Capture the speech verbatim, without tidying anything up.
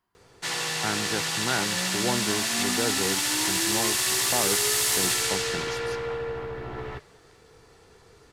I'm just a man who wanders the desert and knows as far as state alchemists.